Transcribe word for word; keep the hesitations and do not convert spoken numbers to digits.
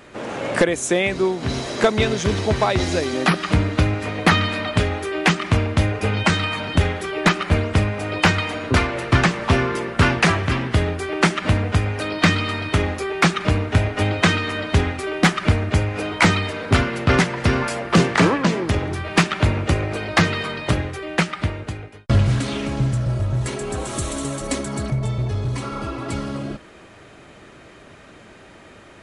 crescendo, caminhando junto com o país aí, né?